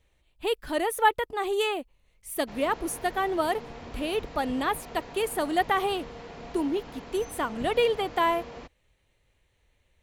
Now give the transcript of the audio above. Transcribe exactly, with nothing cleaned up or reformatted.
हे खरंच वाटत नाहीये! सगळ्या पुस्तकांवर थेट पन्नास टक्के सवलत आहे. तुम्ही किती चांगलं डील देताय.